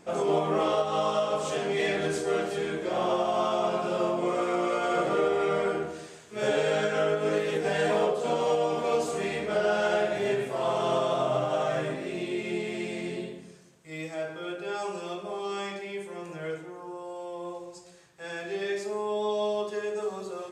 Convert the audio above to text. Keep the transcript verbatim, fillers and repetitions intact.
Corruption gave its birth to God the Word. Verily, Theotokos, we magnify thee. He had put down the mighty from their thrones, and exalted those of